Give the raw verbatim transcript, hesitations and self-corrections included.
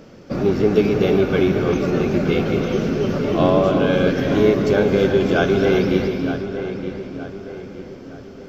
अपनी ज़िंदगी देनी पड़ी तो हम ज़िंदगी देंगे और ये जंग है जो जारी रहेगी जारी रहेगी जारी रहेगी